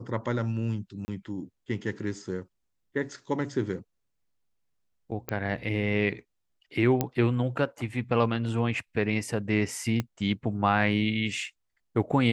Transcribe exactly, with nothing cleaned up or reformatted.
atrapalha muito, muito quem quer crescer. Que é que- Como é que você vê? Pô, cara, é, eu, eu nunca tive pelo menos uma experiência desse tipo, mas eu conheço